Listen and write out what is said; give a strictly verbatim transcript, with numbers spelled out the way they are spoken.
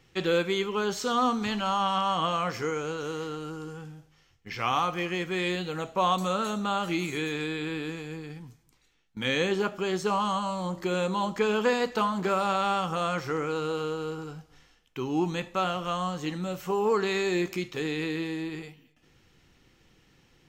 et de vivre sans ménage. J'avais rêvé de ne pas me marier, mais à présent que mon cœur est en gage, tous mes parents, il me faut les quitter.